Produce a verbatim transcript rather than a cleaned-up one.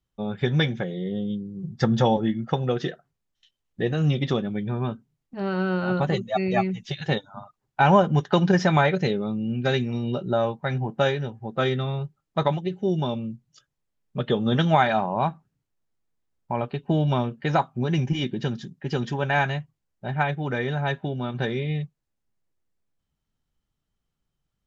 ờ, khiến mình phải trầm trồ thì không đâu chị ạ. Đấy nó như cái chùa nhà mình thôi mà. À, Ờ, có thể ok. đẹp đẹp thì chị có thể ờ, à đúng rồi, một công thuê xe máy có thể ờ, gia đình lượn lờ quanh Hồ Tây được. Hồ Tây nó nó có một cái khu mà mà kiểu người nước ngoài ở á, hoặc là cái khu mà cái dọc Nguyễn Đình Thi ở cái trường cái trường Chu Văn An ấy. Đấy, hai khu đấy là hai khu mà em thấy